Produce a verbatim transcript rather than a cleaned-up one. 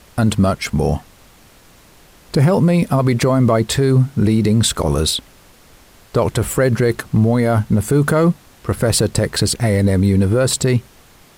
and much more. To help me, I'll be joined by two leading scholars. Doctor Frederick Moya Nafuko, Professor, Texas A and M University,